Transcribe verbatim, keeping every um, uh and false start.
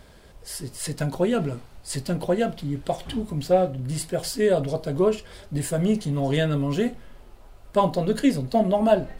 C'est, c'est incroyable. C'est incroyable qu'il y ait partout, comme ça, dispersés à droite à gauche, des familles qui n'ont rien à manger. Pas en temps de crise, en temps normal.